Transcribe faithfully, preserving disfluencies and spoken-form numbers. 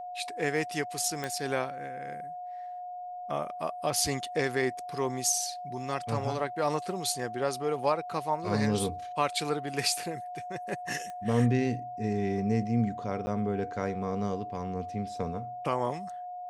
İşte evet yapısı mesela e, a- a- async, await, promise bunlar tam Aha, olarak bir anlatır mısın ya? Biraz böyle var kafamda da henüz anladım. parçaları birleştiremedim. Ben bir e, ne diyeyim yukarıdan böyle kaymağını alıp anlatayım sana. Tamam.